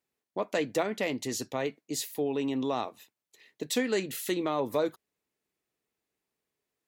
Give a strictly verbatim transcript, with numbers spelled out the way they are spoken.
What they don't anticipate is falling in love. The two lead female vocalists